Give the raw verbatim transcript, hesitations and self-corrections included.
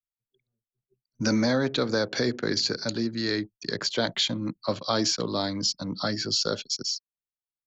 The merit of their paper is to alleviate the extraction of isolines and isosurfaces.